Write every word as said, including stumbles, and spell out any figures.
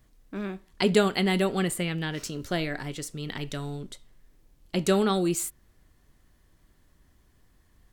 Mm-hmm. I don't, and I don't want to say I'm not a team player. I just mean I don't, I don't always